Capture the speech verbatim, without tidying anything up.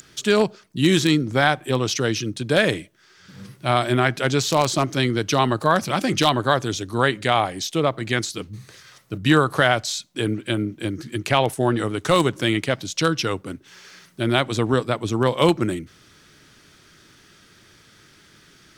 Still using that illustration today. Uh, and I, I just saw something that John MacArthur, I think John MacArthur is a great guy. He stood up against the, the bureaucrats in, in, in, in California over the COVID thing and kept his church open. And that was a real, that was a real opening.